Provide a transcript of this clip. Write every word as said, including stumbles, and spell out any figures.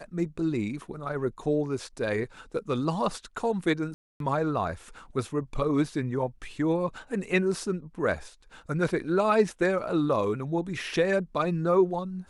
Let me believe, when I recall this day, that the last confidence in my life was reposed in your pure and innocent breast, and that it lies there alone and will be shared by no one.